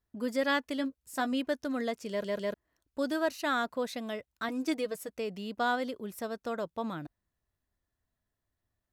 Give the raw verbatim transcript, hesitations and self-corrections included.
ഗുജറാത്തിലും സമീപത്തുമുള്ള ചിലർ പുതുവർഷ ആഘോഷങ്ങൾ അഞ്ച് ദിവസത്തെ ദീപാവലി ഉത്സവത്തോടൊപ്പമാണ്.